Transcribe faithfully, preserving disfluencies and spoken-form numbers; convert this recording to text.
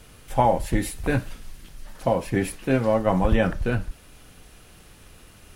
Farsøster. Farsøster var gammel jente.